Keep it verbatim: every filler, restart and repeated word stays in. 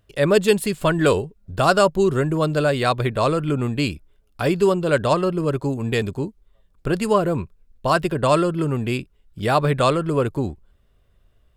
Emergency ఫండ్లో దాదాపు రెండు వందల యాభై డాలర్లు నుండి ఐదు వందల డాలర్లు వరకు ఉండేందుకు ప్రతివారం పాతిక డాలర్లు నుండి యాభై డాలర్లు వరకు.